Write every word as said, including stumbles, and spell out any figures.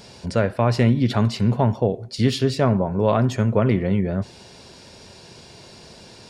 在发现异常情况后，及时向网络安全管理人员